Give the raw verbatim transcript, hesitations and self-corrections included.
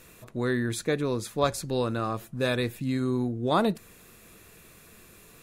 where your schedule is flexible enough that if you wanted